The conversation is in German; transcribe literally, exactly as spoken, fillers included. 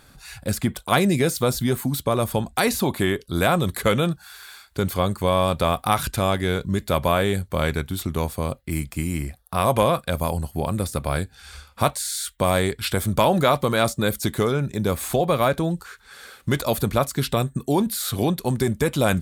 Es gibt einiges, was wir Fußballer vom Eishockey lernen können, denn Frank war da acht Tage mit dabei bei der Düsseldorfer E G. Aber er war auch noch woanders dabei, hat bei Steffen Baumgart beim ersten F C Köln in der Vorbereitung mit auf dem Platz gestanden und rund um den Deadline